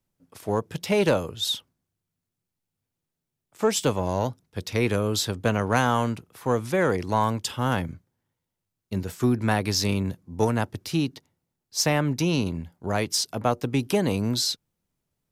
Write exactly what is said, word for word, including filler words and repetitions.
for potatoes. First of all, potatoes have been around for a very long time. In the food magazine Bon Appetit, Sam Dean writes about the beginnings